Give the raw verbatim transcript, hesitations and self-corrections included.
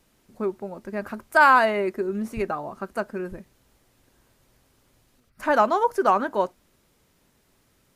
거의 못 본 것 같아. 그냥 각자의 그 음식에 나와. 각자 그릇에. 잘 나눠 먹지도 않을 것 같아.